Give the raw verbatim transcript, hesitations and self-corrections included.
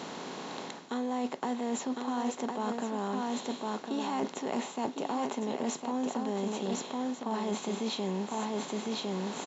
Unlike others who passed the buck around, he had to accept the ultimate responsibility for his decisions.